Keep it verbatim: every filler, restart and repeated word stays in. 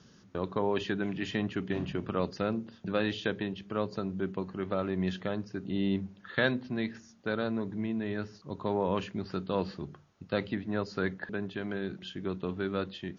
Około siedemdziesiąt pięć procent, dwadzieścia pięć procent by pokrywali mieszkańcy i chętnych z terenu gminy jest około osiemset osób. I taki wniosek będziemy przygotowywać